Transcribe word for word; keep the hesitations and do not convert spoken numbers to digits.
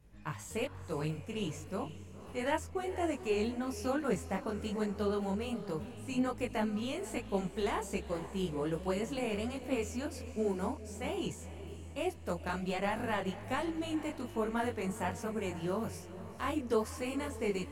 acepto en Cristo, te das cuenta de que Él no solo está contigo en todo momento, sino que también se complace contigo. Lo puedes leer en Efesios uno, seis. Esto cambiará radicalmente tu forma de pensar sobre Dios. Hay docenas de detalles